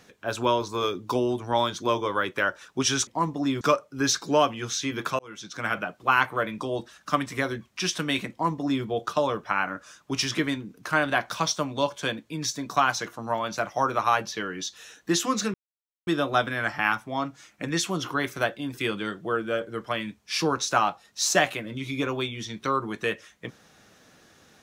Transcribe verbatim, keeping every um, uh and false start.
as well as the gold Rawlings logo right there, which is unbelievable. This glove, you'll see the colors. It's going to have that black, red, and gold coming together just to make an unbelievable color pattern, which is giving kind of that custom look to an instant classic from Rawlings, that Heart of the Hide series. This one's going to be the eleven and a half one, and this one's great for that infielder where the, they're playing shortstop, second, and you can get away using third with it. And